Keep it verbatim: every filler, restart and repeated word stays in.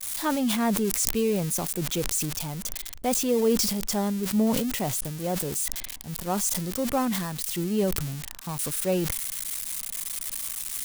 Having had the experience of the gypsy tent, Betty awaited her turn with more interest than the others, and thrust her little brown hand through the opening, half afraid.